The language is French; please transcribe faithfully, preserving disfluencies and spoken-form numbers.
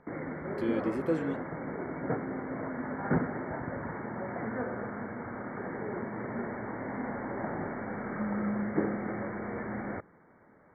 de, des États-Unis.